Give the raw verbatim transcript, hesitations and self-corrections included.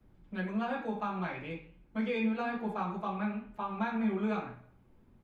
ไหนมึงเล่าให้กูฟังใหม่ดิเมื่อกี้ไอ้นุ้ยเล่าให้กูฟังกูฟังมั่งฟังมั่งไม่รู้เรื่อง